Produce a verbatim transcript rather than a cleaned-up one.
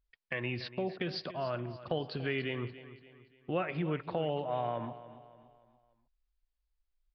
and he's focused on cultivating what he would call um,